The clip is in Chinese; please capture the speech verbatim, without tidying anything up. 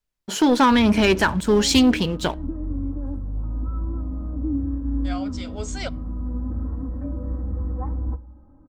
树上面可以长出新品种。了解，我是有。